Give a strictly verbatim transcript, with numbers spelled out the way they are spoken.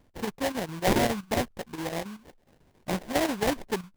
Putin and their best at the end, and her roasted